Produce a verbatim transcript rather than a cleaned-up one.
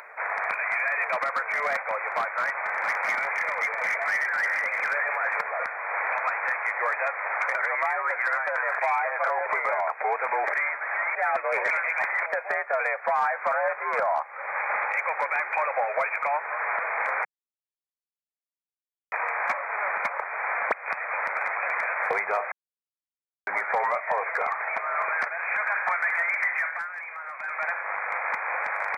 United November two Echo, you five nine. Thank you, George. Thank you very much. Thank you, George. That's portable feed. Italy five for radio. Echo Quebec portable, what is your call? We got uniform Oscar.